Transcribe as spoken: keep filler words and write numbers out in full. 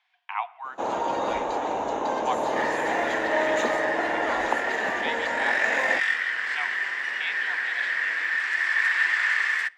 outward circulate. Talk to maybe so in your ministry.